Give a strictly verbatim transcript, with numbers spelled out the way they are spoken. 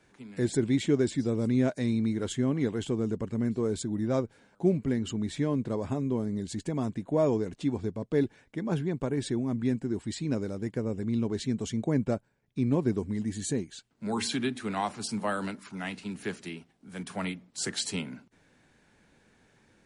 El Servicio de Ciudadanía e Inmigración y el resto del Departamento de Seguridad cumplen su misión trabajando en el sistema anticuado de archivos de papel que más bien parece un ambiente de oficina de la década de mil novecientos cincuenta y no de dos mil dieciséis. More suited to an office environment from nineteen fifty than twenty sixteen.